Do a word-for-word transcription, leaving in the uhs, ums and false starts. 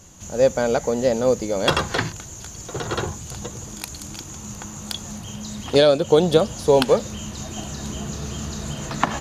அதே பேனில் கொஞ்சம் எண்ணெய் ஊற்றிக்கோங்க. இதில் வந்து கொஞ்சம் சோம்பு,